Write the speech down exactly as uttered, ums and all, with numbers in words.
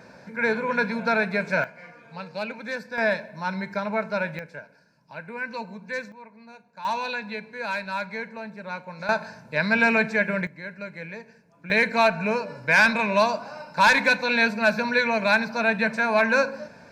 ఇక్కడ ఎదురుకుండా దిగుతారు అధ్యక్ష, మన తలుపు తీస్తే మన మీకు కనబడతారు అధ్యక్ష. అటువంటి ఒక ఉద్దేశపూర్వకంగా కావాలని చెప్పి ఆయన ఆ గేట్లోంచి రాకుండా ఎమ్మెల్యేలు వచ్చేటువంటి గేట్లోకి వెళ్ళి ప్లే కార్డులు బ్యానర్లో కార్యకర్తలను వేసుకుని అసెంబ్లీలో రాణిస్తారు అధ్యక్ష. వాళ్ళు